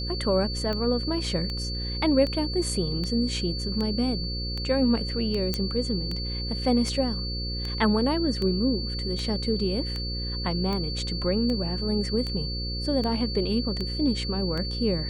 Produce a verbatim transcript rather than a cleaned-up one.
I tore up several of my shirts and ripped out the seams in the sheets of my bed during my three years imprisonment at Fenestrelle, and when I was removed to the Chateau d'If, I managed to bring the ravelings with me, so that I have been able to finish my work here.